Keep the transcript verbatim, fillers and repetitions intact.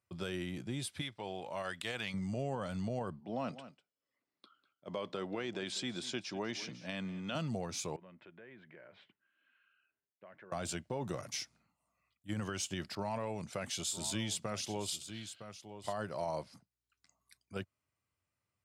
the these people are getting more and more blunt about the way they see the situation, and none more so than today's guest, Doctor Isaac Bogoch, University of Toronto infectious disease specialist, part of the